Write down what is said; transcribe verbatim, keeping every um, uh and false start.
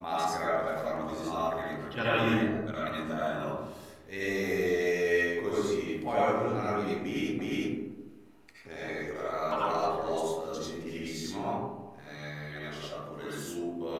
maschera per fare un dismarketing, veramente bello. E così, poi ho avuto un Airbnb, che tra l'altro post gentilissimo, eh, mi ha lasciato pure il sub